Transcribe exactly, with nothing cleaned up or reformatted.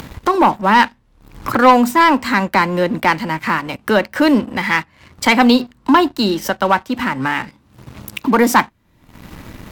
ต้องบอกว่าโครงสร้างทางการเงินการธนาคารเนี่ยเกิดขึ้นนะคะใช้คำนี้ไม่กี่ศตวรรษที่ผ่านมาบริษัท